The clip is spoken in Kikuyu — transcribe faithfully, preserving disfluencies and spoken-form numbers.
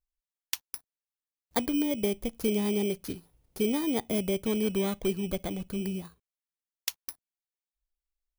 Andũ mendete Kĩnyanya nĩkĩ? Kĩnyanya endetwo nĩ ũndũ wa kwĩhumba ta mũtumia.